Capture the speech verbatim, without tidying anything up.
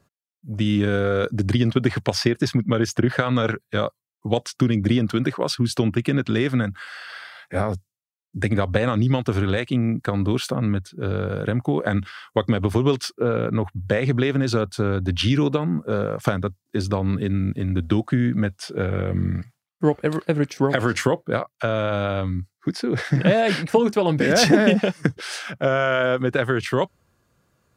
die uh, de drieëntwintig gepasseerd is, moet maar eens teruggaan naar ja, wat toen ik drieëntwintig was, hoe stond ik in het leven? En ja, ik denk dat bijna niemand de vergelijking kan doorstaan met uh, Remco. En wat mij bijvoorbeeld uh, nog bijgebleven is uit uh, de Giro dan, uh, enfin, dat is dan in, in de docu met... Um, Rob, Aver- Average Rob. Average Rob, ja. Uh, goed zo. Ja, ik volg het wel een beetje. Ja, ja, ja. uh, met Average Rob.